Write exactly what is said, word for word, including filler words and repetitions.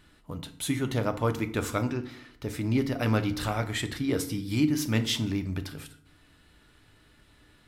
Und Psychotherapeut Viktor Frankl definierte einmal die tragische Trias, die jedes Menschenleben betrifft.